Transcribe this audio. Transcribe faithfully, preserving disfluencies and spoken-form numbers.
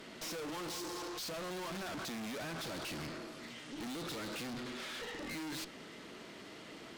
said once, so I don't know what happened to you. You act like him. You look like him. You